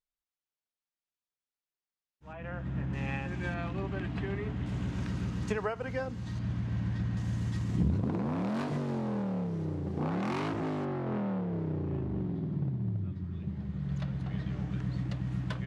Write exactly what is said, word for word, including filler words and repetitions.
Lighter, and then and, uh, a little bit of tuning. Can you rev it again?